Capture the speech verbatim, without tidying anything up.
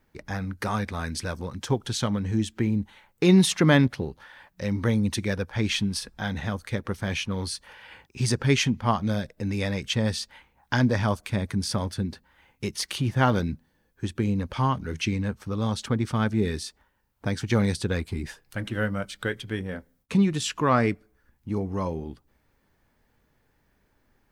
and guidelines level and talk to someone who's been instrumental in bringing together patients and healthcare professionals. He's a patient partner in the N H S and a healthcare consultant. It's Keith Allen, who's been a partner of Gina for the last twenty-five years. Thanks for joining us today, Keith. Thank you very much. Great to be here. Can you describe your role?